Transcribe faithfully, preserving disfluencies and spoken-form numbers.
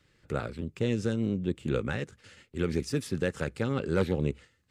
plage, une quinzaine de kilomètres. Et l'objectif, c'est d'être à Caen la journée.